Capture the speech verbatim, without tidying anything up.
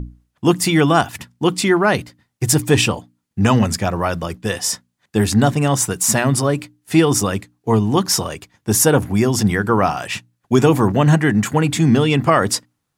Look to your left. Look to your right. It's official. No one's got a ride like this. There's nothing else that sounds like, feels like, or looks like the set of wheels in your garage. With over one hundred twenty-two million parts,